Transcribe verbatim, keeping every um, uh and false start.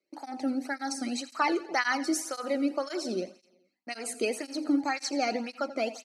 encontram informações de qualidade sobre a micologia. Não esqueçam de compartilhar o Micotech